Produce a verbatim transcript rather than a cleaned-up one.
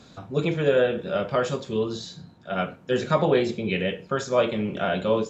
Looking for the uh, partial tools, uh, there's a couple ways you can get it. First of all, you can uh, go